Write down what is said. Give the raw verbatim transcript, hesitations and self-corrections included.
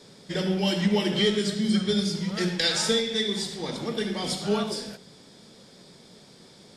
Number one, you want to get in this music business. That same thing with sports. One thing about sports,